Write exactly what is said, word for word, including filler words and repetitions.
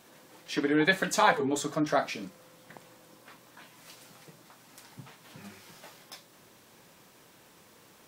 Should we do a different type of muscle contraction?